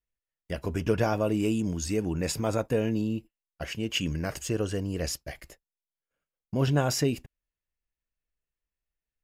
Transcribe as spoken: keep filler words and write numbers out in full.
jako by dodávali jejímu zjevu nesmazatelný až něčím nadpřirozený respekt. Možná se jich